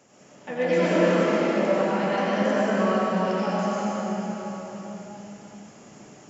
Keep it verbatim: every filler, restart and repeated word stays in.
I really want to